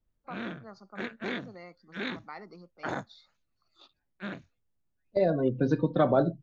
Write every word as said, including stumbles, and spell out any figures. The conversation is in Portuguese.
Não, só para uma empresa, né? Que você trabalha de repente. É, na empresa que eu trabalho